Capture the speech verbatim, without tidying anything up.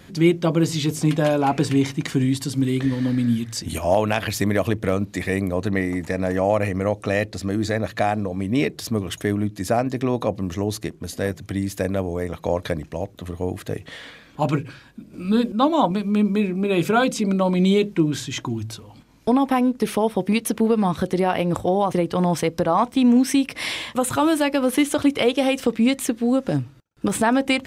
wird, aber es ist jetzt nicht äh, lebenswichtig für uns, dass wir irgendwo nominiert sind. Ja, und nachher sind wir ja ein bisschen brönte Kinder. Oder? In diesen Jahren haben wir auch gelernt, dass man uns eigentlich gerne nominiert, dass möglichst viele Leute die Sendung schauen, aber am Schluss gibt man den Preis denen, die eigentlich gar keine Platten verkauft haben. Aber nochmal, wir, wir, wir haben Freude, sind wir nominiert, das ist gut so. Unabhängig davon, von Büzenbuben macht ihr ja eigentlich auch, also ihr habt auch noch separate Musik. Was kann man sagen, was ist so ein bisschen die Eigenheit von Büzenbuben? Was nehmt ihr